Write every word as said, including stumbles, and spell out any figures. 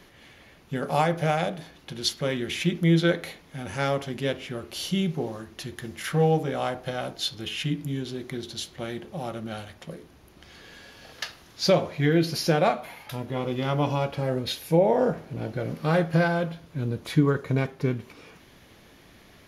your iPad to display your sheet music, and how to get your keyboard to control the iPad so the sheet music is displayed automatically. So here's the setup. I've got a Yamaha Tyros four, and I've got an iPad, and the two are connected